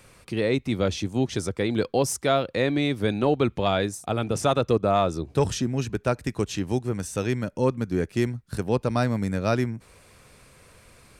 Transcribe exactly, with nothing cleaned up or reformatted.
קריאייטיב והשיווק שזכאים לאוסקר, אמי ונובל פרייז על הנדסת התודעה הזו. תוך שימוש בטקטיקות שיווק ומסרים מאוד מדויקים, חברות המים המינרליים